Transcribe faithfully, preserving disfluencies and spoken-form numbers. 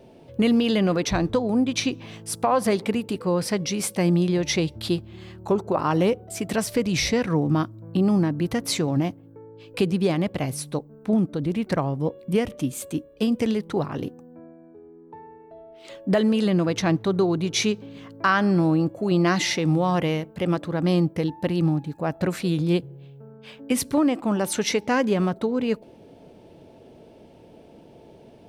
Nel millenovecentoundici sposa il critico saggista Emilio Cecchi, col quale si trasferisce a Roma in un'abitazione che diviene presto punto di ritrovo di artisti e intellettuali. Dal millenovecentododici, anno in cui nasce e muore prematuramente il primo di quattro figli, espone con la Società di Amatori e